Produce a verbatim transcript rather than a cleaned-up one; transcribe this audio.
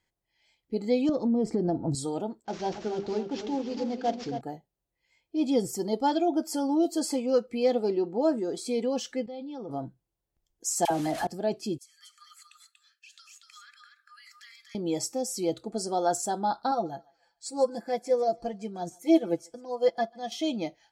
Передаю мысленным взором, отгадывая только что увиденной картинкой. Единственная подруга целуется с ее первой любовью Сережкой Даниловым. Самое отвратительное было в том, что в парковое место Светку позвала сама Алла, словно хотела продемонстрировать новые отношения